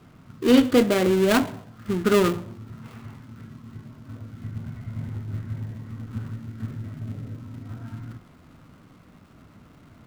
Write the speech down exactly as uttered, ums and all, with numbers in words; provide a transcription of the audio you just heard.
एकदलीय भ्रूण।